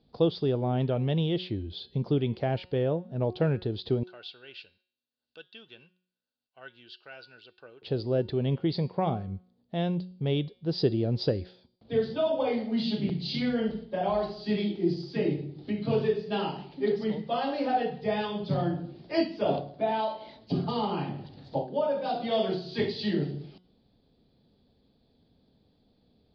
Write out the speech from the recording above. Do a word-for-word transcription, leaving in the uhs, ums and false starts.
closely aligned on many issues, including cash bail and alternatives to incarceration. But Dugin argues Krasner's approach has led to an increase in crime and made the city unsafe. There's no way we should be cheering that our city is safe, because it's not. If we finally had a downturn, it's about time. But what about the other six years?